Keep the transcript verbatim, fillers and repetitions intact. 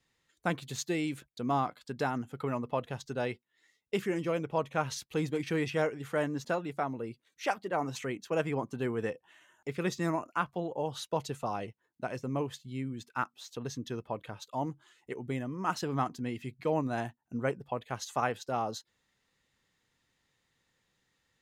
Thank you to Steve, to Mark, to Dan for coming on the podcast today. If you're enjoying the podcast, please make sure you share it with your friends, tell your family, shout it down the streets, whatever you want to do with it. If you're listening on Apple or Spotify, that is the most used apps to listen to the podcast on. It would mean a massive amount to me if you could go on there and rate the podcast five stars.